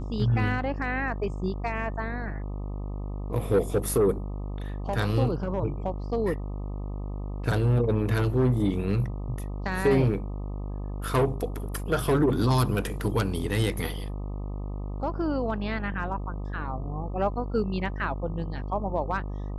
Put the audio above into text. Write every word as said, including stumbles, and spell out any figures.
สีอืกามด้วยค่ะติดสีกาจ้าโอ้โหครบสูตรครบทั้งสูตรครับผมครบสูตรทั้งเงินทั้งผู้หญิงใช่ซึ่งเขาแล้วเขาหลุดรอดมาถึงทุกวันนี้ได้ยังไงอะก็คือวันเนี้ยนะคะเราฟังข่าวเนาะแล้วก็คือมีนักข่าวคนนึงอ่ะเขามาบอกว่า